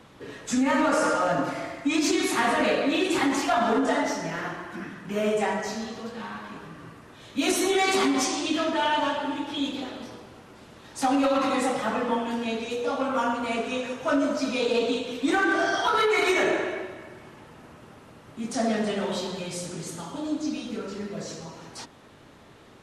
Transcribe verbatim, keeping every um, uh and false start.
중요한 것은 이십사 절에 이 잔치가 뭔 잔치냐? 내 잔치이도다. 예수님의 잔치이도다라고 이렇게 얘기하고 있어요. 성경을 통해서 밥을 먹는 얘기, 떡을 먹는 얘기, 혼인집의 얘기, 이런 모든 얘기를 이천 년 전에 오신 예수 그리스도 혼인집이 되어지는 것이고